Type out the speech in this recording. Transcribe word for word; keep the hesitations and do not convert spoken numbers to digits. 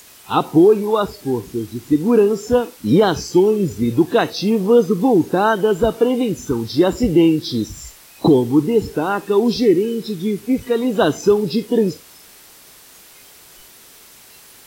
Apoio às forças de segurança e ações educativas voltadas à prevenção de acidentes, como destaca o gerente de fiscalização de transporte.